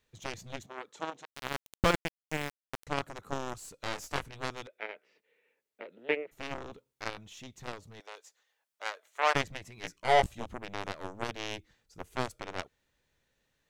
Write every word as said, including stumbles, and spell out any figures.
It's Jason Newsmore at Taunton. Clark of the course, uh, Stephanie Weathered at, at Lingfield, and she tells me that uh, Friday's meeting is off. You'll probably know that already. So the first bit of that